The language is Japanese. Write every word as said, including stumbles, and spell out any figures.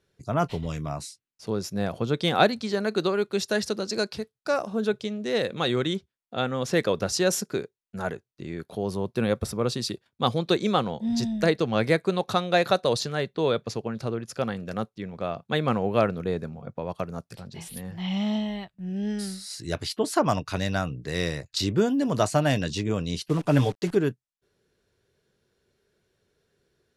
かなと思います。そうですね。補助金ありきじゃなく努力した人たちが結果補助金で、まあ、よりあの成果を出しやすくなるっていう構造っていうのはやっぱ素晴らしいし、まあ本当今の実うん。態と真逆の考え方をしないとやっぱそこにたどり着かないんだなっていうのが、まあ、今のオガールの例でもやっぱ分かるなって感じですですね。ね。うん。すやっぱ人様の金なんで、自分でも出さないような事業に人の金持ってくる